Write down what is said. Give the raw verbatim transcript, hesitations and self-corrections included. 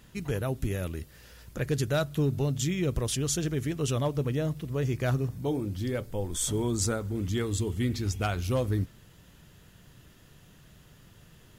Liberal P L. Pré-candidato, bom dia para o senhor, seja bem-vindo ao Jornal da Manhã. Tudo bem, Ricardo? Bom dia, Paulo Souza, bom dia aos ouvintes da Jovem